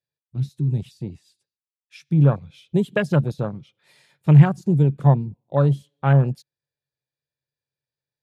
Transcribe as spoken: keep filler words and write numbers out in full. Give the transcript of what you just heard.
was du nicht siehst. Spielerisch, nicht besserwisserisch. Von Herzen willkommen euch allen.